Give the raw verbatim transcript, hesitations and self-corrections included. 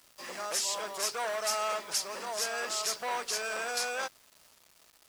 عشق تو دارم عشق پاکه